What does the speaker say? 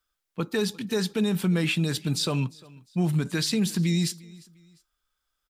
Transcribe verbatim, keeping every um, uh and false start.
But there's there's been information, there's been some movement. There seems to be these